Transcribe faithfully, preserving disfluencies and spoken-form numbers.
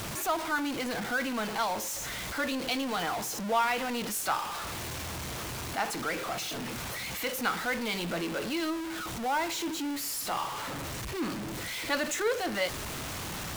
Self-harming isn't hurting anyone else, hurting anyone else. Why do I need to stop? That's a great question. If it's not hurting anybody but you, why should you stop? Hmm. Now the truth of it